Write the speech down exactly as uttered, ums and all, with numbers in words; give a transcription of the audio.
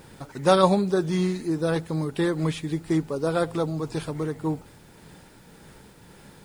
دغه هم د دې دغه کمیټې مشري کوي، په دغه کله مو خبره کوو.